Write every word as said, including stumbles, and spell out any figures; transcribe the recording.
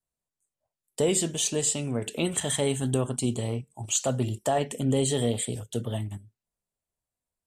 Deze beslissing werd ingegeven door het idee om stabiliteit in deze regio te brengen.